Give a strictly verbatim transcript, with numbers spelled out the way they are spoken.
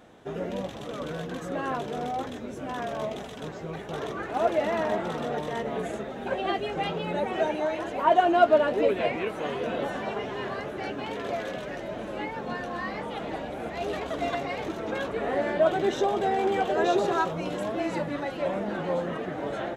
Smile, girl. Smile. Oh, yeah. Can we have you right here? I don't know, but I'll take it. Beautiful. And over the shoulder, any over the shoulder. Please, please, you'll be my favorite.